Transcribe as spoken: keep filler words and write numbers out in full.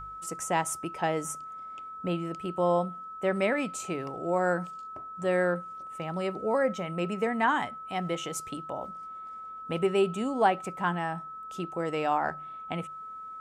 success because maybe the people they're married to or their family of origin, maybe they're not ambitious people. Maybe they do like to kind of keep where they are. And if